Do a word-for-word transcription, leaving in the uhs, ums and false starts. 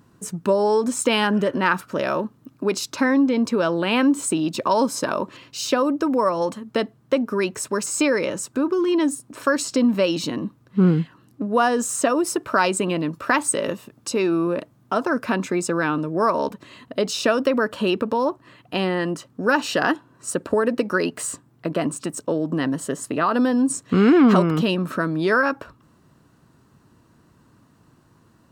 This bold stand at Nafplio, which turned into a land siege also, showed the world that the Greeks were serious. Bubalina's first invasion hmm. was so surprising and impressive to other countries around the world. It showed they were capable, and Russia supported the Greeks against its old nemesis, the Ottomans. Mm. Help came from Europe.